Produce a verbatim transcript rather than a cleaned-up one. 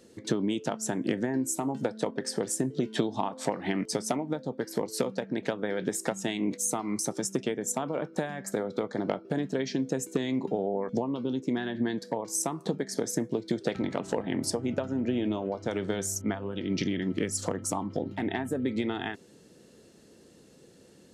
to meetups and events, some of the topics were simply too hard for him. So some of the topics were so technical. They were discussing some sophisticated cyber attacks. They were talking about penetration testing or vulnerability management, or some topics were simply too technical for him. So he doesn't really know what a reverse malware engineering is, for example. And as a beginner, and